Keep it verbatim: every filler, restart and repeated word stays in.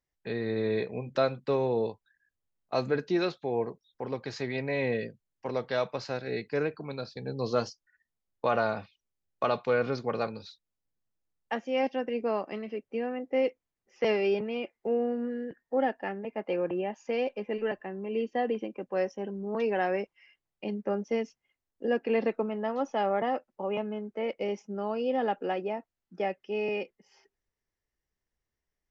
eh, un tanto advertidos por, por lo que se viene, por lo que va a pasar. Eh, ¿qué recomendaciones nos das para, para poder resguardarnos? Así es, Rodrigo. En efectivamente se viene un huracán de categoría C, es el huracán Melissa, dicen que puede ser muy grave. Entonces, lo que les recomendamos ahora, obviamente, es no ir a la playa, ya que